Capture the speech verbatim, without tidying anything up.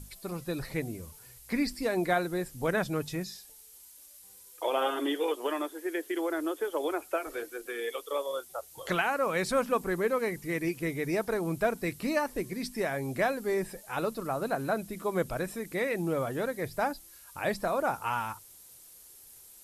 Maestros del genio. Cristian Gálvez, buenas noches. Hola amigos, bueno, no sé si decir buenas noches o buenas tardes desde el otro lado del charco. Claro, eso es lo primero que, que, que quería preguntarte. ¿Qué hace Cristian Gálvez al otro lado del Atlántico? Me parece que en Nueva York estás a esta hora. A...